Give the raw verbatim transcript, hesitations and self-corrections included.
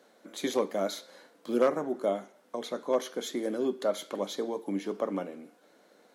Si és el cas, podrà revocar els acords que siguen adoptats per la seua Comissió Permanent.